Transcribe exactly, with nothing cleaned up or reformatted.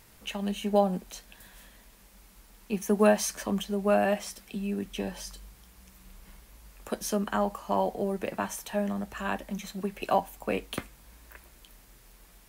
much on as you want. If the worst comes to the worst, you would just put some alcohol or a bit of acetone on a pad and just whip it off quick.